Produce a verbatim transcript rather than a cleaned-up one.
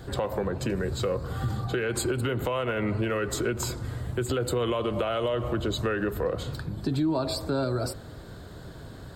talk for my teammates. So, so yeah, it's it's been fun, and you know, it's it's it's led to a lot of dialogue, which is very good for us. Did you watch the rest?